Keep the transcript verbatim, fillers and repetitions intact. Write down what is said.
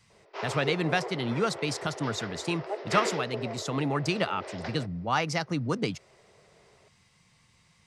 That's why they've invested in a U S-based customer service team. It's also why they give you so many more data options, because why exactly would they?